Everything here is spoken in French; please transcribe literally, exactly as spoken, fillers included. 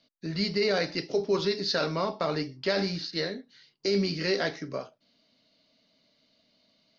L'idée a été proposée initialement par les Galiciens émigrés à Cuba.